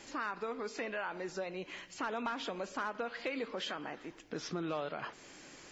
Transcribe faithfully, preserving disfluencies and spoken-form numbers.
سردار حسین رمضانی. سلام بر شما سردار، خیلی خوش آمدید. بسم الله الرحمن